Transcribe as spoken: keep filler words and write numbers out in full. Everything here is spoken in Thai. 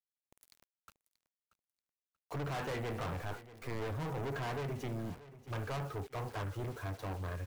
คุณลูกค้าใจเย็นก่อนนะครับคือห้องของลูกค้าเนี่ยจริงๆมันก็ถูกต้องตามที่ลูกค้าจองมานะ